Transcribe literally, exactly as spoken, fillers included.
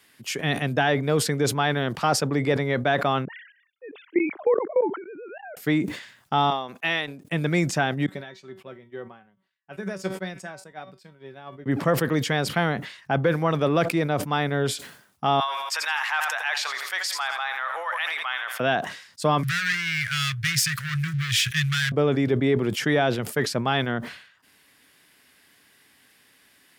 and, and diagnosing this minor and possibly getting it back on feet. Um, and in the meantime, you can actually plug in your minor. I think that's a fantastic opportunity. And I'll be perfectly transparent. I've been one of the lucky enough minors um, to not have to actually fix my minor or any minor for that. So I'm very uh, basic or noobish in my ability to be able to triage and fix a minor.